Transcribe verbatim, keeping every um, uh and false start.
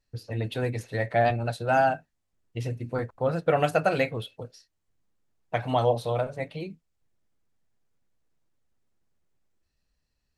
pues, el hecho de que estoy acá en una ciudad y ese tipo de cosas, pero no está tan lejos, pues. Está como a dos horas de aquí.